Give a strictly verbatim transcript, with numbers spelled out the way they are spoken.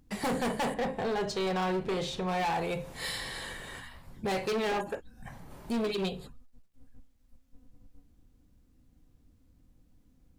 La cena di pesce magari. Beh, quindi la nostra... Dimmi, dimmi.